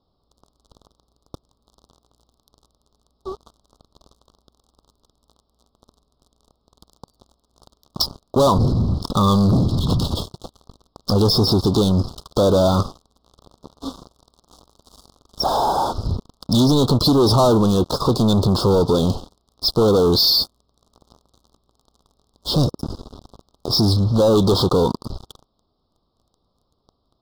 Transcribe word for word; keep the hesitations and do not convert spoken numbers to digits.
Well, um, I guess this is the game, but, uh, using a computer is hard when you're clicking uncontrollably. Spoilers. Shit. This is very difficult.